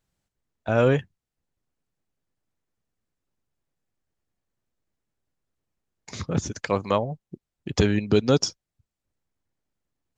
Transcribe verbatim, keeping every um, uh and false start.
Ah ouais? Ah, c'est grave marrant. Et t'avais une bonne note?